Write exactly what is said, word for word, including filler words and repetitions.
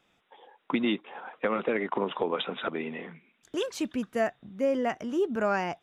Quindi è una terra che conosco abbastanza bene. L'incipit del libro è: